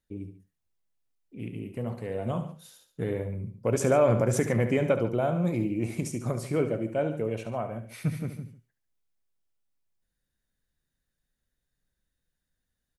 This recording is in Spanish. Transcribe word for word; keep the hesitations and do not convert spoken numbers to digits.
y, y ¿qué nos queda, no? Eh, por ese lado me parece que me tienta tu plan y, y si consigo el capital te voy a llamar, ¿eh?